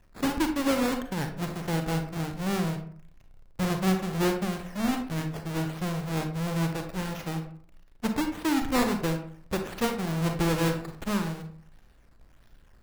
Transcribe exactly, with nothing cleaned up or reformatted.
Some people will like that, Missus Arbuthnot knew. Arbuthnot working hard then towards seeing her nearer the castle. It did seem probable that struggling would be a waste of time.